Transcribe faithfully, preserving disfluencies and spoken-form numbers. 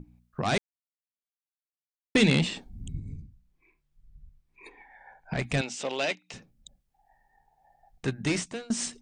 right? Finish. I can select the distance